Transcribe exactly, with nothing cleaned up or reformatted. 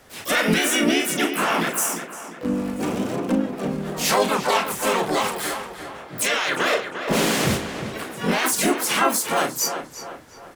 Get Busy needs new comics. Shoulder block, foot block. Did I rip? Mass Troops House Buds.